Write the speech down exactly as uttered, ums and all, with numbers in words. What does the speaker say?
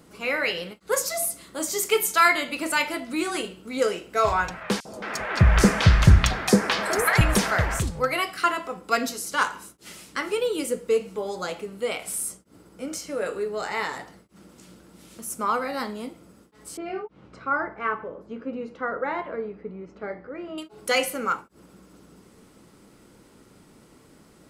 pairing. Let's just, let's just get started because I could really, really go on. First things first, we're gonna cut up a bunch of stuff. I'm gonna use a big bowl like this. Into it we will add a small red onion, two tart apples. You could use tart red or you could use tart green. Dice them up.